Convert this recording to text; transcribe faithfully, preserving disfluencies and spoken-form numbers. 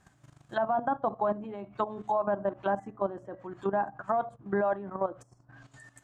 La banda tocó en directo un cover del clásico de Sepultura, "Roots, Bloody Roots".